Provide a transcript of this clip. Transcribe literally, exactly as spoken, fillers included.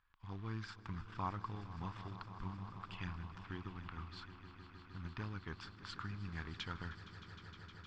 Always the methodical, muffled boom of cannon through the windows, and the delegates screaming at each other.